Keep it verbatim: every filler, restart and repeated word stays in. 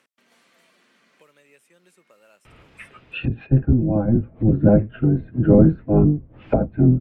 Por mediación de su padrastro. His second wife was actress Joyce Van Patten.